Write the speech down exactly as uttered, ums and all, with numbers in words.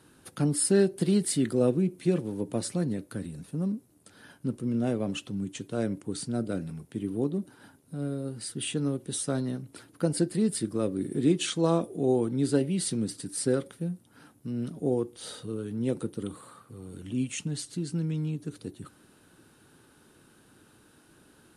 В конце третьей главы первого послания к Коринфянам, напоминаю вам, что мы читаем по синодальному переводу э, Священного Писания, в конце третьей главы речь шла о независимости церкви э, от э, некоторых э, личностей знаменитых, таких